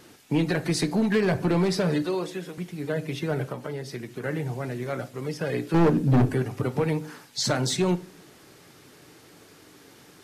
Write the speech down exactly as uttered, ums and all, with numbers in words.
Mientras que se cumplen las promesas de todos esos, viste que cada vez que llegan las campañas electorales nos van a llegar las promesas de todos los que nos proponen sanción